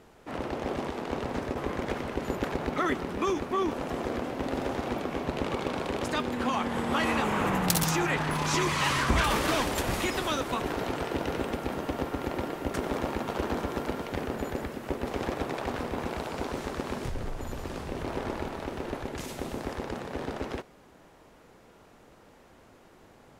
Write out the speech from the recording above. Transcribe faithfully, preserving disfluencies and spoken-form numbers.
Hurry! Move! Move! Stop the car! Light it up! Shoot it! Shoot at the crowd! Go! Get the motherfucker!